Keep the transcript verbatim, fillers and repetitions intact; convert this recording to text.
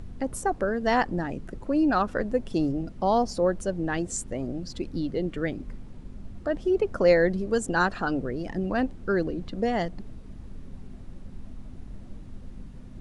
At supper that night, the queen offered the king all sorts of nice things to eat and drink, but he declared he was not hungry and went early to bed.